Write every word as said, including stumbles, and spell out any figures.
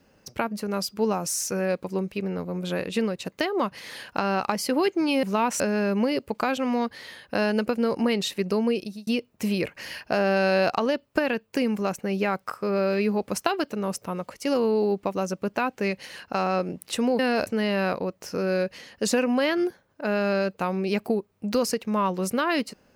Справді, у нас була з Павлом Піменовим вже жіноча тема, а сьогодні, власне, ми покажемо, напевно, менш відомий її твір. Але перед тим, власне, як його поставити наостанок, хотіла у Павла запитати, чому, власне, от Жермен, там, яку досить мало знають,